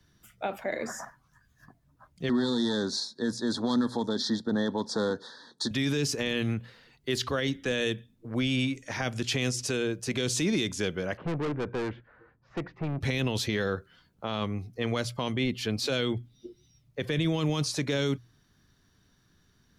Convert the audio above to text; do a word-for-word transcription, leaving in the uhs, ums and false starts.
of hers. It really is. It's it's wonderful that she's been able to to do this, and it's great that we have the chance to to go see the exhibit. I can't believe that there's sixteen panels here um, in West Palm Beach, and so if anyone wants to go